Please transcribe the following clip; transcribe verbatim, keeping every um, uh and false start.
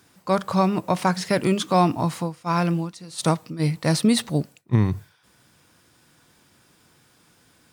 godt komme og faktisk have et ønske om at få far eller mor til at stoppe med deres misbrug. Mm.